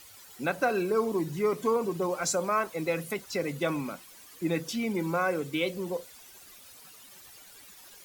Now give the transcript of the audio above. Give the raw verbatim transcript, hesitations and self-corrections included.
natal lewru jiyotondu dow asaman e nder feccere jamma ina tiimi maayo deejngo.